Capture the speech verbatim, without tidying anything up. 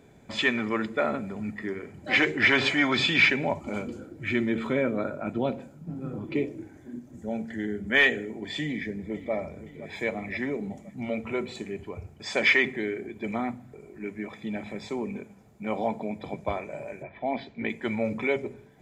Ancienne Volta, donc euh, je, je suis aussi chez moi. Euh, j'ai mes frères à, à droite, ok. Donc, euh, mais aussi, je ne veux pas, pas faire injure. Mon, mon club, c'est l'Étoile. Sachez que demain, le Burkina Faso ne, ne rencontre pas la, la France, mais que mon club